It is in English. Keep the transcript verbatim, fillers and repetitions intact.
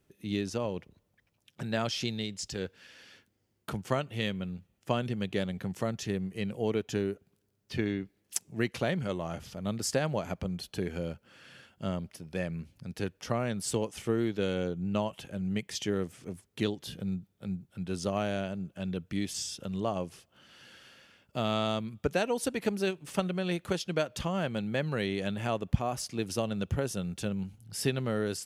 years old. And now she needs to confront him and find him again and confront him in order to to reclaim her life and understand what happened to her, um, to them, and to try and sort through the knot and mixture of, of guilt and, and, and desire and, and abuse and love. Um, but that also becomes a fundamentally a question about time and memory and how the past lives on in the present. And cinema is